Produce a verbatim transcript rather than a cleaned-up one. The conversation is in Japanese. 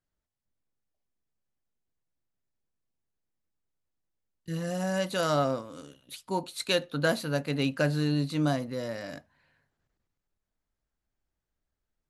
ええ、じゃあ、飛行機チケット出しただけで行かずじまいで。